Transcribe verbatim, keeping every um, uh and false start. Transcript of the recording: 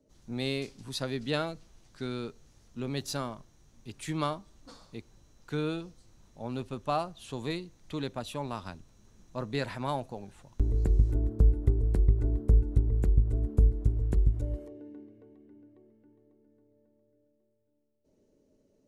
Mais vous savez bien que le médecin est humain et qu'on ne peut pas sauver tous les patients de la R A L. Rabbi yarhamha encore une fois.